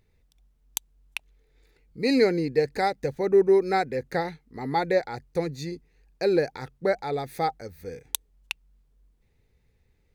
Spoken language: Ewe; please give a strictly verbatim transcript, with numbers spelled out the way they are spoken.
Miliɔni ɖeka teƒeɖoɖo na ɖeka mama ɖe atɔ̃ dzi ele akpe alafa eve.